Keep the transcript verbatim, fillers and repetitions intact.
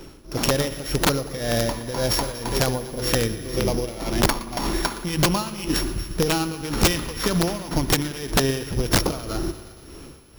chiarezza su quello che è, deve essere, diciamo, il processo, dove lavorare. E domani, sperando che il tempo sia buono, continuerete su questa strada.